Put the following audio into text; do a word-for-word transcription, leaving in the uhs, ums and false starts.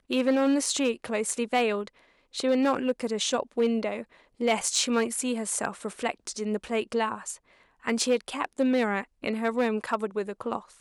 Even on the street closely veiled, she would not look at a shop window, lest she might see herself reflected in the plate glass, and she had kept the mirror in her room covered with a cloth.